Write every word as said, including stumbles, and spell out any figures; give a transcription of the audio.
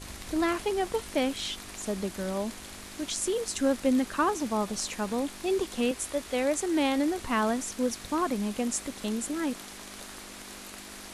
"The laughing of the fish," said the girl, "which seems to have been the cause of all this trouble, indicates that there is a man in the palace who is plotting against the king's life."